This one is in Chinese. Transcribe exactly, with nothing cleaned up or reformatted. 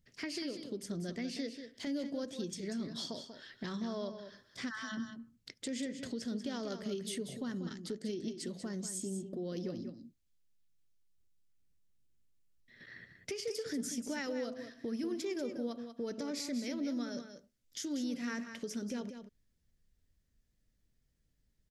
它是有涂层的，但是它那个锅体其实很厚，然后它就是涂层掉了可以去换嘛，就可以一直换新锅用。但是就很奇怪，我我用这个锅，我倒是没有那么注意它涂层掉不掉。